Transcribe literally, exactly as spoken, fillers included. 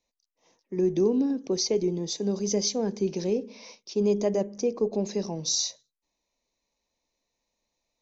Le Dôme possède une sonorisation intégrée qui n'est adaptée qu'aux conférences.